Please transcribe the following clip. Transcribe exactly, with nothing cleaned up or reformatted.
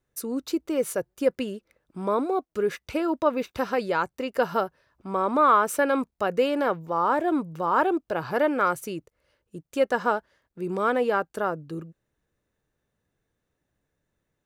सूचिते सत्यपि मम पृष्ठे उपविष्टः यात्रिकः मम आसनं पदेन वारं वारं प्रहरन् आसीत् इत्यतः विमानयात्रा दुर्